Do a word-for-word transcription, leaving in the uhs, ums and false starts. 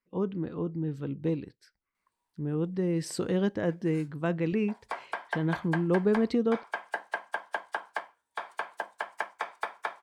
מאוד מאוד מבלבלת, מאוד uh, סוערת עד uh, גבה גלית, שאנחנו לא באמת יודעות.